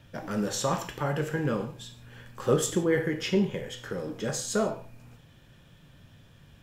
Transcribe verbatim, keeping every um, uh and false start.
on the soft part of her nose, close to where her chin hairs curl just so.